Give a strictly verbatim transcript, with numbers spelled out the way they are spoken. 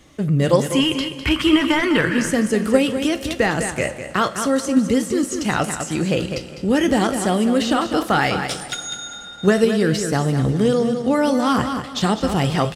Middle seat, picking a vendor who sends a great gift basket, outsourcing business tasks you hate. What about selling with Shopify? Whether you're selling a little or a lot, Shopify helps